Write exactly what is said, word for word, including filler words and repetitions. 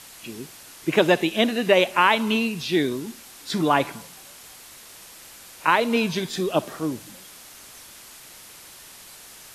you, because at the end of the day, I need you to like me. I need you to approve me.